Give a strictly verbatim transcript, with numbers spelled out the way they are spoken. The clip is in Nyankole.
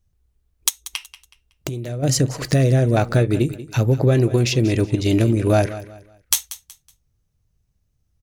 Tindabaasa kukutahira aha rwakabiri ahabw'okuba nibwo nshemereire kugyenda omu irwariro.